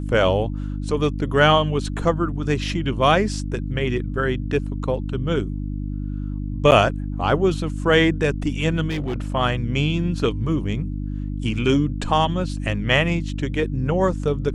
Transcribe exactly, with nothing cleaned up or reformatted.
fell so that the ground was covered with a sheet of ice that made it very difficult to move. But I was afraid that the enemy would find means of moving, elude Thomas, and manage to get north of the